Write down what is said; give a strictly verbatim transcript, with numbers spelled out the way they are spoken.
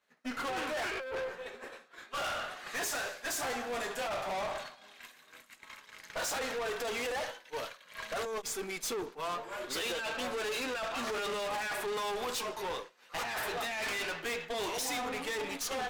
You call that? Look, this uh, this how you want it done, Paul. That's how you want it done. You hear that? What? That belongs to me too, Paul. So he left me with a he left me with a little half a little whatchamacallit, half a dagger in a big bowl. You see what he gave me too,